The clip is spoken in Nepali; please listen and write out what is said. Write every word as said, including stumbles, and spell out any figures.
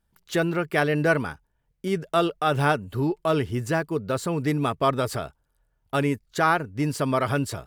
चन्द्र क्यालेन्डरमा, इद अल अधा धु अल हिज्जाको दसौँ दिनमा पर्दछ अनि चार दिनसम्म रहन्छ।